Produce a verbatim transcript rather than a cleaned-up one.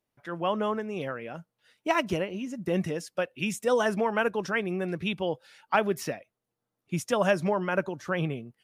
well known in the area. Yeah, I get it. He's a dentist, but he still has more medical training than the people, I would say. He still has more medical training